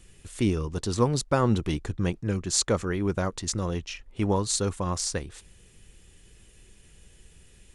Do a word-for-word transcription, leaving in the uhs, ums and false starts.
feel that as long as Bounderby could make no discovery without his knowledge, he was so far safe.